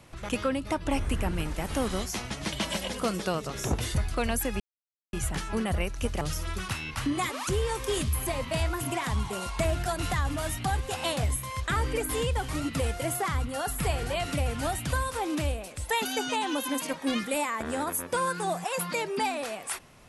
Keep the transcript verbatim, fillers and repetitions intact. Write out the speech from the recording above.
que conecta prácticamente a todos con todos. Conoce Visa, una red que trae. Nat Geo Kids se ve más grande, te contamos por qué es. Ha crecido, cumple tres años, celebremos todo el mes. Festejemos nuestro cumpleaños todo este mes.